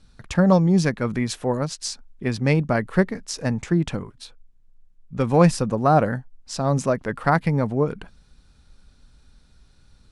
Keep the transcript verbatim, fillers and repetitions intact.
Nocturnal music of these forests is made by crickets and tree toads. The voice of the latter sounds like the cracking of wood.